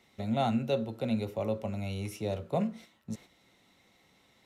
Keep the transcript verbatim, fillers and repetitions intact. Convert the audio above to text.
சரிங்களா? அந்த புக்கை நீங்கள் ஃபாலோ பண்ணுங்கள், ஈஸியாக இருக்கும்.